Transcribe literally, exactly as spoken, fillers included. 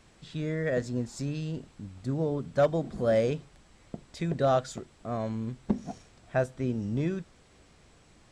here, as you can see, dual double play. Two Docks um has the new